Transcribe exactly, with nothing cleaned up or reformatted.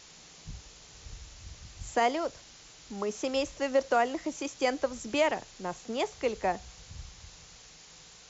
салют мы семейство виртуальных ассистентов сбера нас несколько